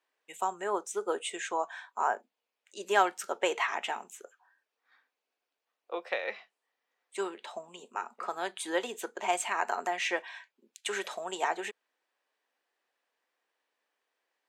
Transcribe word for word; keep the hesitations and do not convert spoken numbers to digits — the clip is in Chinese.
女方没有资格去说啊、呃，一定要责备他这样子。OK， 就是同理嘛，可能举的例子不太恰当，但是就是同理啊，就是